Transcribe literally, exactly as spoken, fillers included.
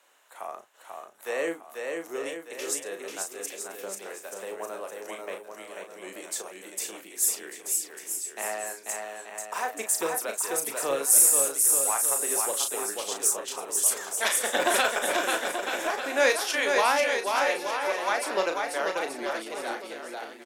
car. car they're they're really they're interested really in that in that film story that they want to like remake remake the movie into like a T V series. And and I have mixed feelings about this because because why can't they just watch the original subtitles? Exactly. No, it's true. Why why why why is a lot of American movies?